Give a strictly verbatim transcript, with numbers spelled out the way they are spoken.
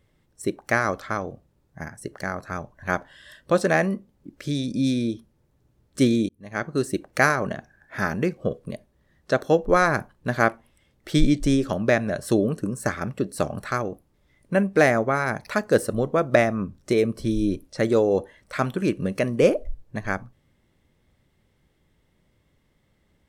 สิบเก้าเท่าอ่าสิบเก้าเท่านะครับเพราะฉะนั้น พี อี จี นะครับก็คือสิบเก้าเนี่ยหารด้วยหกเนี่ยจะพบว่านะครับ พี อี จี ของแบมเนี่ยสูงถึง สามจุดสอง เท่านั่นแปลว่าถ้าเกิดสมมุติว่าแบม เจ เอ็ม ที ชโยทำธุรกิจเหมือนกันเดะนะครับ